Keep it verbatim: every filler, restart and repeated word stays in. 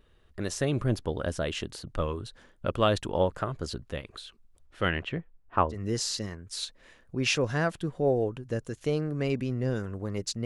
And the same principle, as I should suppose, applies to all composite things. Furniture, houses. In this sense, we shall have to hold that the thing may be known when its